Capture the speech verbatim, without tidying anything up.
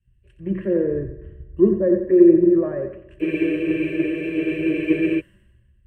Because Blueface said he like